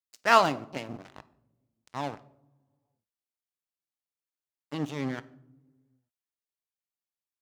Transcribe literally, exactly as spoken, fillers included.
Spelling came back. Oh. In junior.